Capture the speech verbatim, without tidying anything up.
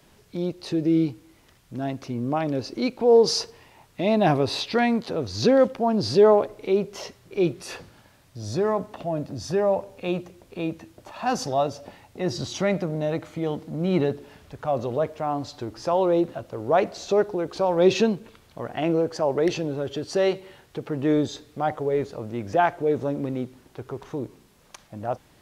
e to the nineteen minus equals, and I have a strength of zero point zero eight eight. zero point zero eight eight Teslas is the strength of magnetic field needed to cause electrons to accelerate at the right circular acceleration, or angular acceleration as I should say, to produce microwaves of the exact wavelength we need to cook food. And that's